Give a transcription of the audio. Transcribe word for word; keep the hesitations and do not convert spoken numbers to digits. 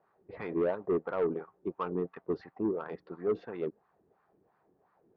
Genialidad de Braulio, igualmente positiva, estudiosa y